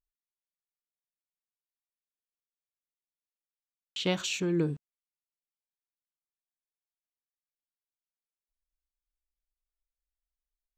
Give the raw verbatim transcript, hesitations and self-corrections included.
Cherche-le.